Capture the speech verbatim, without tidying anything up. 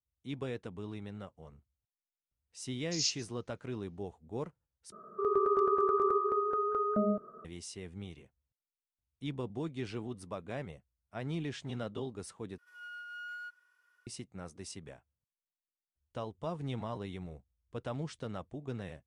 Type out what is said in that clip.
ибо это был именно он. Сияющий златокрылый бог гор, равновесие в мире. Ибо боги живут с богами, они лишь ненадолго сходят повысить нас до себя. Толпа внимала ему, потому что напуганная